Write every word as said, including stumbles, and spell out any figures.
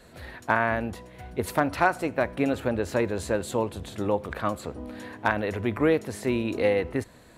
And it's fantastic that Guinness, when they decided to sell, sold it to the local council. And it'll be great to see uh, this